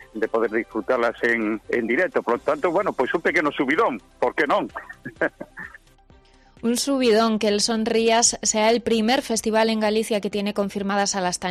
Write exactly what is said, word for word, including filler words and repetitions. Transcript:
de poder disfrutarlas en, en directo. Por lo tanto, bueno, pois un pequeno subidón, por que non? Un subidón, que el Sonrías sea el primer festival en Galicia que tiene confirmadas a las